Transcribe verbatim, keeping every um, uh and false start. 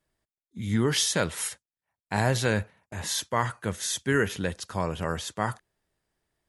yourself as a, a spark of spirit, let's call it, or a spark